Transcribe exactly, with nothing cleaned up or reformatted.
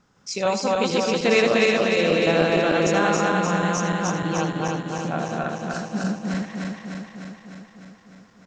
Sí, o sea, que yo creo que la naturaleza humana es